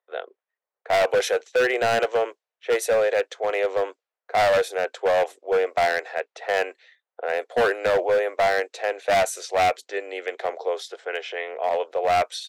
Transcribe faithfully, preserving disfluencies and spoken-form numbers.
them. Kyle Busch had thirty-nine of them, Chase Elliott had twenty of them, Kyle Larson had twelve, William Byron had ten. Uh, important note, William Byron, ten fastest laps, didn't even come close to finishing all of the laps